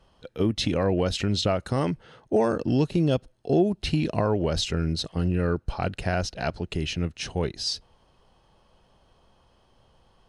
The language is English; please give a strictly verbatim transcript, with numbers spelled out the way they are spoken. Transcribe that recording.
O T R westerns dot com or looking up O T R Westerns on your podcast application of choice.